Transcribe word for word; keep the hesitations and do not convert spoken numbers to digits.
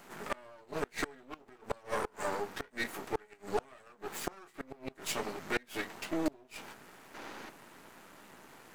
I want to show you a little bit about our, our technique for putting in wire, but first we're going to look at some of the basic tools